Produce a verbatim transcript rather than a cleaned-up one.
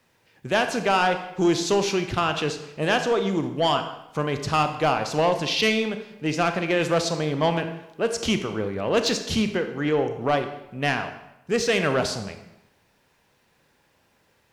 That's a guy who is socially conscious, and that's what you would want from a top guy. So while it's a shame that he's not going to get his WrestleMania moment, let's keep it real, y'all. Let's just keep it real right now. This ain't a WrestleMania.